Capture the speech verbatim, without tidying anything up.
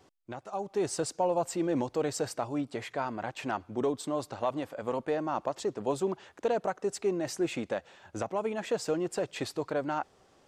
Nad auty se spalovacími motory se stahují těžká mračna. Budoucnost hlavně v Evropě má patřit vozům, které prakticky neslyšíte. Zaplaví naše silnice čistokrevná